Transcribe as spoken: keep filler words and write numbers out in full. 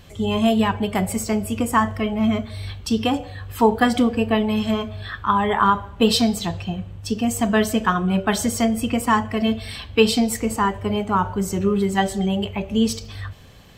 किए हैं ये आपने कंसिस्टेंसी के साथ करने हैं, ठीक है, फोकस्ड होके करने हैं और आप पेशेंस रखें, ठीक है, सब्र से काम लें, परसिस्टेंसी के साथ करें, पेशेंस के साथ करें तो आपको ज़रूर रिजल्ट्स मिलेंगे। एटलीस्ट